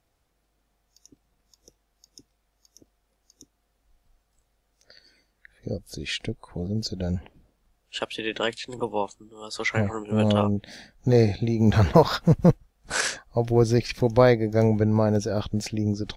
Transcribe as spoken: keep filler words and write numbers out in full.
vierzig Stück, wo sind sie denn? Ich hab sie dir direkt hingeworfen, du hast wahrscheinlich schon übertragen. Nee, liegen da noch. Obwohl ich vorbeigegangen bin, meines Erachtens liegen sie